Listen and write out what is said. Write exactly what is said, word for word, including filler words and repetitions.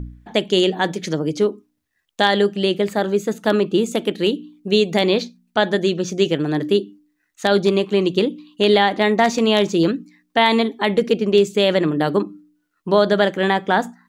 തെക്കയിൽ അധ്യക്ഷത വഹിച്ചു. Taluk legal services committee secretary V Dhanesh പദ്ധതി വിശദീകരണം നടത്തി. സൗജന്യ ക്ലിനിക്കിൽ എല്ലാ രണ്ടാം ശനിയാഴ്ചയും പാനൽ അഡ്വക്കേറ്റിന്റെ സേവനമുണ്ടാകും. ബോധവൽക്കരണ ക്ലാസ്